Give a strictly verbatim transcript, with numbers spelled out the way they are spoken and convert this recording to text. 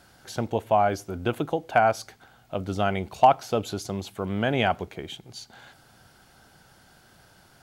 Simplifies the difficult task of designing clock subsystems for many applications.